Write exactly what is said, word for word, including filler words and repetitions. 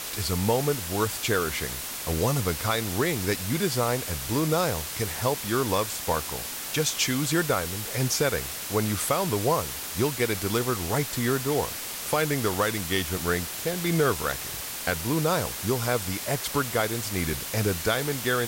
is a moment worth cherishing. A one-of-a-kind ring that you design at Blue Nile can help your love sparkle. Just choose your diamond and setting. When you found the one, you'll get it delivered right to your door. Finding the right engagement ring can be nerve-wracking. At Blue Nile, you'll have the expert guidance needed and a diamond guarantee